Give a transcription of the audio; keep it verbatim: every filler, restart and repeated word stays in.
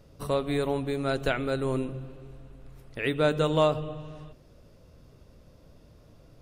خبير بما تعملون. عباد الله،